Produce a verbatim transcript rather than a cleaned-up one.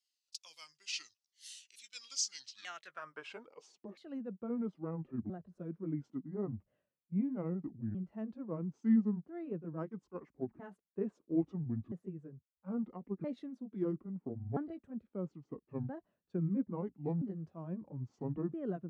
of Ambition. If you've been listening to The Art of Ambition, especially the bonus roundtable episode released at the end, you know that we intend to run season three of the Ragged Scratch podcast this autumn-winter season, and applications will be open from Monday twenty-first of September to midnight London time on Sunday the eleventh